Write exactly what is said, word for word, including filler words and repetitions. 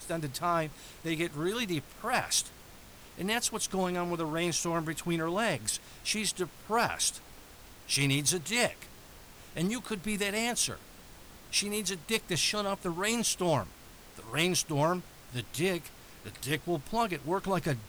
extended time, they get really depressed. And that's what's going on with a rainstorm between her legs. She's depressed. She needs a dick. And you could be that answer. She needs a dick to shut off the rainstorm. The rainstorm, the dick, the dick will plug it. Work like a